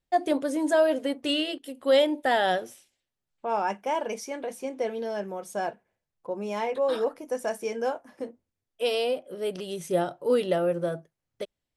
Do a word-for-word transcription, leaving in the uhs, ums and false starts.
Tiempo sin saber de ti, ¿qué cuentas? Wow, acá recién, recién termino de almorzar. Comí algo, ¿y vos qué estás haciendo? ¡Qué delicia! Uy, la verdad.